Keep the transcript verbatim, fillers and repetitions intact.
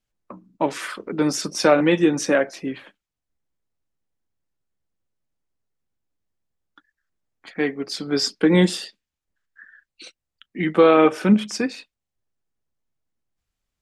auf den sozialen Medien sehr aktiv? Okay, gut zu wissen. Bin ich über fünfzig?